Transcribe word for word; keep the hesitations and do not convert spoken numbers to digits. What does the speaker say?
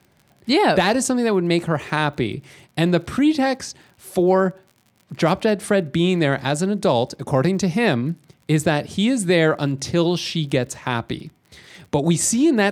Yeah. That is something that would make her happy. And the pretext for Drop Dead Fred being there as an adult, according to him, is that he is there until she gets happy. But we see in that